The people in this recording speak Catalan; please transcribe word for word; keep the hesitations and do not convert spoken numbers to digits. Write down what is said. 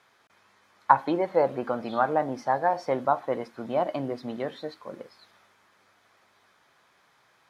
A fi de fer-li continuar la nissaga se'l va fer estudiar en les millors escoles.